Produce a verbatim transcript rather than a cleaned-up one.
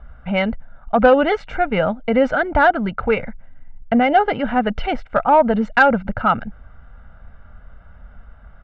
hand, although it is trivial, it is undoubtedly queer, and I know that you have a taste for all that is out of the common.